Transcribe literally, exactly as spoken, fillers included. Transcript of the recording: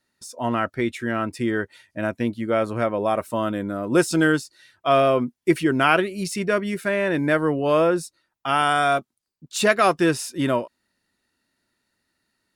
on our Patreon tier, and I think you guys will have a lot of fun. And uh, listeners, um, if you're not an E C W fan and never was, uh, check out this, you know,